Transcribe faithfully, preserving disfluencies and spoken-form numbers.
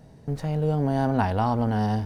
มันใช่เรื่องไหมมันหลายรอบแล้วนะ